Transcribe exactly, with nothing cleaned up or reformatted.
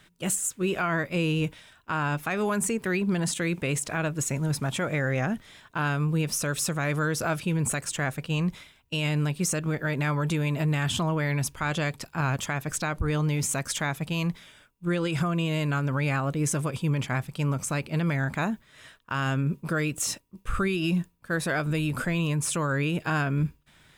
Yes, we are a uh, five oh one c three ministry based out of the Saint Louis metro area. Um, we have served survivors of human sex trafficking. And like you said, we're, right now we're doing a national awareness project, uh, Traffic Stop Real News Sex Trafficking, really honing in on the realities of what human trafficking looks like in America. Um, great precursor of the Ukrainian story. Um,